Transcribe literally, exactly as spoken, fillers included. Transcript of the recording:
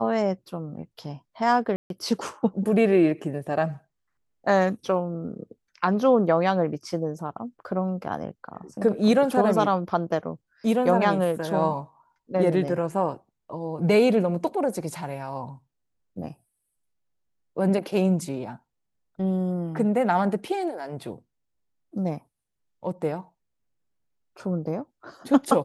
사회에 좀 이렇게 해악을 끼치고, 무리를 일으키는 사람. 예, 좀 안 좋은 영향을 미치는 사람? 그런 게 아닐까 그럼 생각합니다. 이런 좋은 사람이 사람은 반대로 이런 사람이 영향을 좀, 있어요. 예를 네네네. 들어서 어, 내 일을 너무 똑부러지게 잘해요. 네. 완전 개인주의야. 음, 근데 남한테 피해는 안 줘. 네. 어때요? 좋은데요? 좋죠.